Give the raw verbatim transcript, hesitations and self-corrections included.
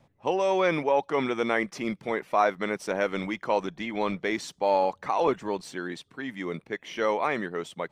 Hello and welcome to the nineteen point five Minutes of Heaven we call the D one Baseball College World Series preview and pick show. I am your host, Mike